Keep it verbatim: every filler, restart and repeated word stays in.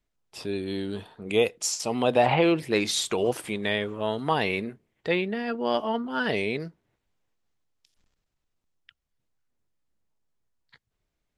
to get some of the healthy stuff, you know what I mean? Do you know what I mean?